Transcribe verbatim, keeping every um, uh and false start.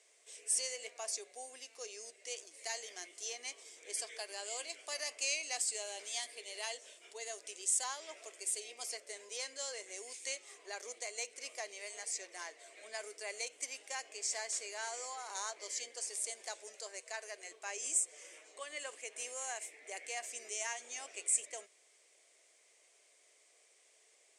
Cede el espacio público y U T E instala y mantiene esos cargadores para que la ciudadanía en general pueda utilizarlos, porque seguimos extendiendo desde U T E la ruta eléctrica a nivel nacional. Una ruta eléctrica que ya ha llegado a doscientos sesenta puntos de carga en el país, con el objetivo de aquí a fin de año que exista un